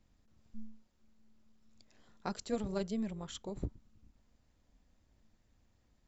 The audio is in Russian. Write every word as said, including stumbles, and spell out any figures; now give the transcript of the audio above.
актер владимир машков